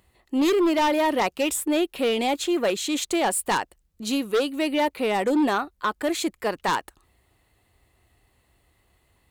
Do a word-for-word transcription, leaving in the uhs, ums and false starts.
निरनिराळ्या रॅकेट्सने खेळण्याची वैशिष्ट्ये असतात जी वेगवेगळ्या खेळाडूंना आकर्षित करतात.